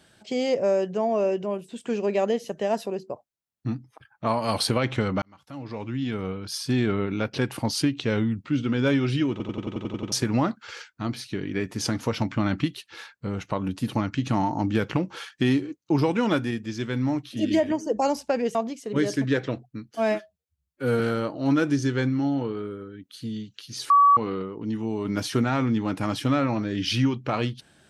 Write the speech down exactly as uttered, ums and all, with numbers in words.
Qui est, dans, heu, dans tout ce que je regardais et cetera sur le sport. Mmh. Alors alors c'est vrai que, bah, Martin aujourd'hui, heu, c'est, heu, l'athlète français qui a eu le plus de médailles aux J O. C'est loin, hein, puisqu'il a été cinq fois champion olympique. Heu, je parle de titre olympique en en biathlon et aujourd'hui on a des des événements qui Le biathlon, c'est pardon, c'est pas le nordique, c'est le oui, c'est le biathlon. Mmh. Ouais. Heu, on a des événements, heu, qui qui se font, heu, au niveau national, au niveau international. On a les J O de Paris